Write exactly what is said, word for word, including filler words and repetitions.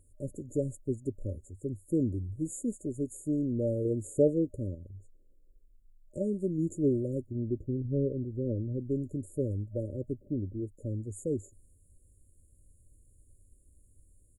After Jasper's departure from Findon, his sisters had seen Marian several times, and the mutual liking between her and them had been confirmed by opportunity of conversation.